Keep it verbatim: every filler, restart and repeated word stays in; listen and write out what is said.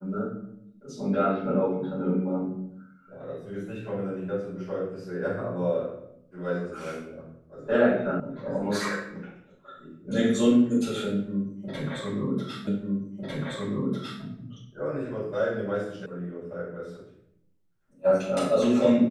ne? Dass man gar nicht mehr laufen kann irgendwann. Ja, dazu wird es nicht kommen, wenn du nicht ganz so bescheuert bist wie er, aber du weißt, was ich meine, ja. Ja, Also, ja, klar. Aber man muss ich, eine gesunde Mitte finden. Eine gesunde Mitte finden. Eine gesunde Mitte finden. ja, nicht übertreiben, die meisten schnell nicht übertreiben, weißt du. Ja, klar. Also von